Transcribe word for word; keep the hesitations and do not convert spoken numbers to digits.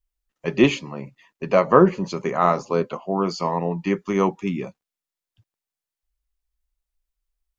Additionally, the divergence of the eyes led to horizontal diplopia.